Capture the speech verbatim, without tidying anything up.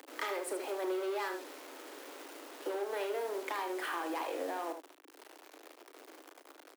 อ่านหนังสือเพลงวันนี้หรือยังรู้ไหมเรื่องการข่าวใหญ่เรา